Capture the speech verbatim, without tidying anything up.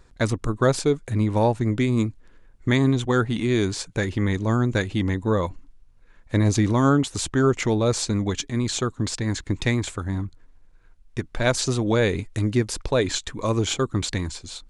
As a progressive and evolving being, man is where he is that he may learn, that he may grow. And as he learns the spiritual lesson which any circumstance contains for him, it passes away and gives place to other circumstances.